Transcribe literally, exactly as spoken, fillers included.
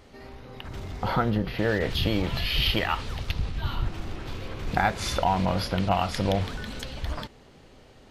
one hundred Fury achieved. Yeah. That's almost impossible.